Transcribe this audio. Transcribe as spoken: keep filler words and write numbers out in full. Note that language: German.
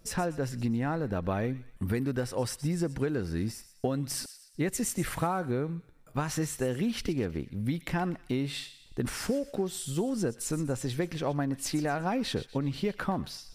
ist halt das Geniale dabei, wenn du das aus dieser Brille siehst. Und jetzt ist die Frage, was ist der richtige Weg? Wie kann ich den Fokus so setzen, dass ich wirklich auch meine Ziele erreiche? Und hier kommt's.